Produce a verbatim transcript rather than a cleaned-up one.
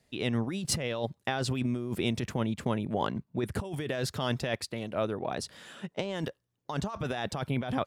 in retail as we move into twenty twenty-one, with COVID as context and otherwise. And on top of that, talking about how